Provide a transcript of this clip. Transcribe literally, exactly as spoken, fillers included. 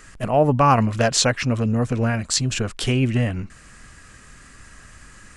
and all the bottom of that section of the North Atlantic seems to have caved in.